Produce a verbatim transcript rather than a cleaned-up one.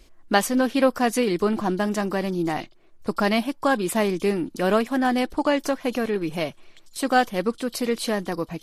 마스노 히로카즈 일본 관방장관은 이날 북한의 핵과 미사일 등 여러 현안의 포괄적 해결을 위해 추가 대북 조치를 취한다고 밝혔습니다.